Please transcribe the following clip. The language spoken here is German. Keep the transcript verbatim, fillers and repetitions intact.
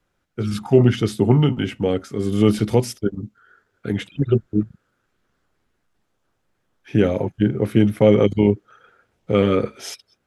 Es ist komisch, dass du Hunde nicht magst. Also du sollst ja trotzdem eigentlich Tiere mögen. Ja, auf, je auf jeden Fall. Also äh, es